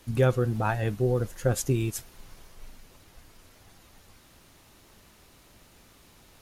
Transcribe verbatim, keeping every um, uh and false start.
governed by a Board of Trustees.